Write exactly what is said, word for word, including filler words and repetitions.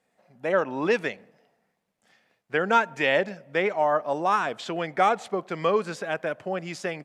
They are living. They're not dead, they are alive. So when God spoke to Moses at that point, he's saying,